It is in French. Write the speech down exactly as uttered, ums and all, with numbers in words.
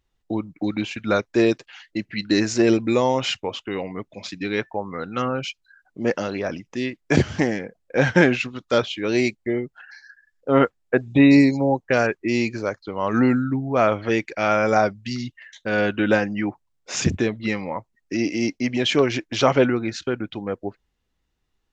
au, au-dessus de la tête et puis des ailes blanches parce qu'on me considérait comme un ange. Mais en réalité, je peux t'assurer que un démon, ca- exactement, le loup avec euh, l'habit euh, de l'agneau, c'était bien moi. Et, et, et bien sûr, j'ai- j'avais le respect de tous mes profs.